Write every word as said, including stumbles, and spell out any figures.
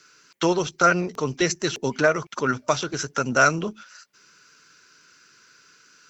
¿Todos están contestes o claros con los pasos que se están dando?